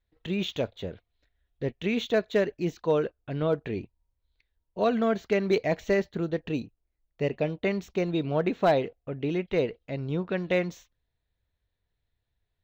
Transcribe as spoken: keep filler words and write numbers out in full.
tree structure. The tree structure is called a node tree. All nodes can be accessed through the tree. Their contents can be modified or deleted, and new contents